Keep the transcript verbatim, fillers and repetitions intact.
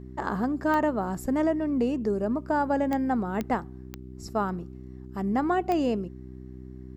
అహంకార వాసనల నుండి దూరము కావాలనన్న మాట. స్వామి: అన్నమాట ఏమి?